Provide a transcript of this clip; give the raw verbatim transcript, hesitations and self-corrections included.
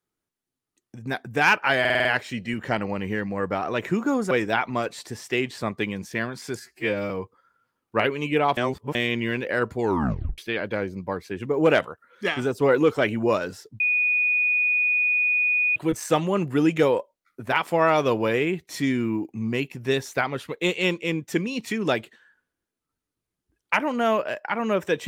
That I actually do kind of want to hear more about. Like, who goes away that much to stage something in San Francisco right when you get off the plane, you're in the airport. I doubt he's in the BART station, but whatever. Yeah. Because that's where it looked like he was. Would someone really go that far out of the way to make this that much more? And, and, and to me, too, like, I don't know. I don't know if that